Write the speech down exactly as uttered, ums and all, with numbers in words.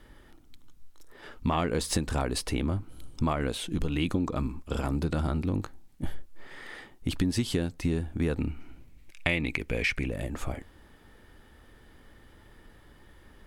Mal als zentrales Thema, mal als Überlegung am Rande der Handlung. Ich bin sicher, dir werden einige Beispiele einfallen.